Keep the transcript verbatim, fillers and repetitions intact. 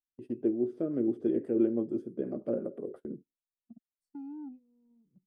Y si te gusta, me gustaría que hablemos de ese tema para la próxima. Mm.